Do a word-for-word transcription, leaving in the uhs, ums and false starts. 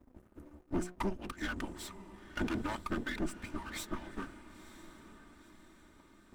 with gold handles and a knocker made of pure silver.